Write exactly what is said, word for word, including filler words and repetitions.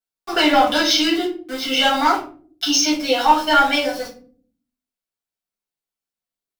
Complément de Sud, Monsieur Germain, qui s'était renfermé dans sa